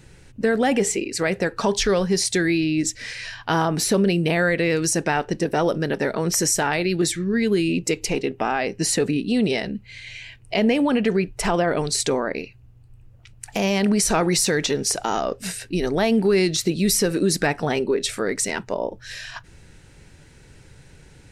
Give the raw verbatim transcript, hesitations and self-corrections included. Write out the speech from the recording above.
their legacies, right? Their cultural histories, um, so many narratives about the development of their own society was really dictated by the Soviet Union. And they wanted to retell their own story. And we saw a resurgence of, you know, language, the use of Uzbek language, for example.